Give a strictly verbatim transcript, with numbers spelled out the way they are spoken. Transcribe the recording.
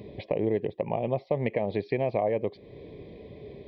yritystä maailmassa, mikä on siis sinänsä ajatuksen